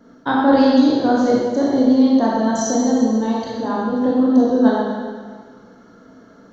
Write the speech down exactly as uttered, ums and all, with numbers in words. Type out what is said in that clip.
A Parigi, Rosette è diventata la sede di un nightclub frequentato dal